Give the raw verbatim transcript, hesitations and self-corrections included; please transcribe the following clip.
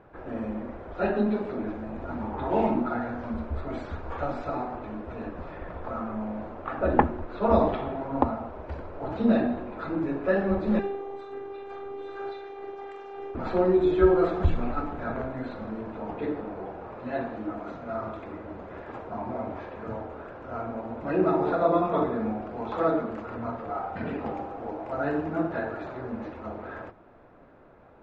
えー、最近ちょっとですね、あのドローンの開発に少し携わっていて、あのやっぱり空を飛ぶものが落ちない、絶対に落ちない、まあ、そういう事情が少し分かってあのニュースを見ると結構リアリティが増すなというふうに、まあ、思うんですけど、あの、まあ、今大阪万博でもこう空飛ぶ車とか結構こう話題になったりはしてるんですけど、